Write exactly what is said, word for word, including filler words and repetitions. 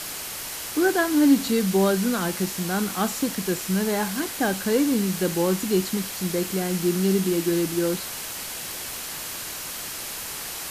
Buradan Haliç'i, Boğaz'ın arkasından Asya kıtasını veya hatta Karadeniz'de Boğaz'ı geçmek için bekleyen gemileri bile görebiliyoruz.